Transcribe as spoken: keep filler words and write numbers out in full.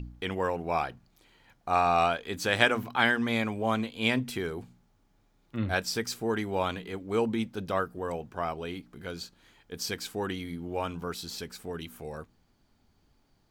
in worldwide. Uh, it's ahead of Iron Man one and two mm. at six forty-one. It will beat The Dark World probably because it's six forty-one versus six forty-four.